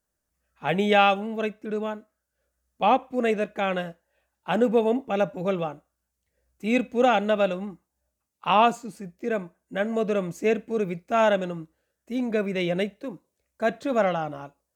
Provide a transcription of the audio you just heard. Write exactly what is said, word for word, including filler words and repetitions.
அணியாவும் உரைத்திடுவான். பாப்புன இதற்கான அனுபவம் பல புகழ்வான். தீர்ப்புற அன்னவலும் ஆசு சித்திரம் நன்மதுரம் சேர்ப்புறு வித்தாரம் எனும் தீங்கவிதை அனைத்தும் கற்று வரலானால்